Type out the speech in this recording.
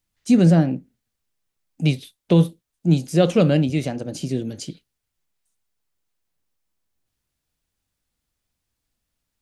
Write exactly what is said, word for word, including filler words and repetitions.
基本上你都你只要出了门，你就想怎么骑就怎么骑。